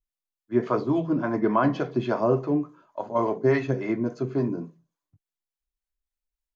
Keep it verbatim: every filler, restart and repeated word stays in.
Wir versuchen, eine gemeinschaftliche Haltung auf europäischer Ebene zu finden.